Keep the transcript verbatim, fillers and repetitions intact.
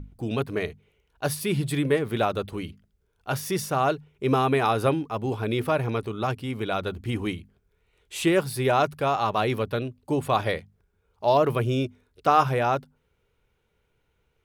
हुकूमत में अस्सी हिजरी में विलादत हुई। अस्सी साल इमाम आज़म अबू हनीफ़ा रहमतुल्लाह की विलादत भी हुई। शेख ज़ियाद का आबाई वतन कूफ़ा है और वहीं ताहयात